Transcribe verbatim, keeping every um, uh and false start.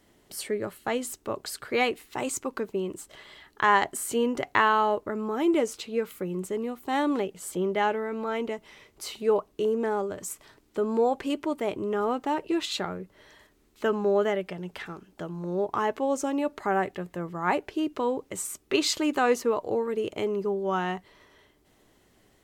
through your Facebooks, create Facebook events, uh, send out reminders to your friends and your family, send out a reminder to your email list. The more people that know about your show, the more that are going to come. The more eyeballs on your product of the right people, especially those who are already in your